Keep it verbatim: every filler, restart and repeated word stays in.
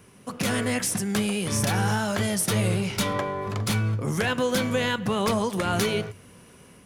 The guy next to me is out as day, rambled and rambled while he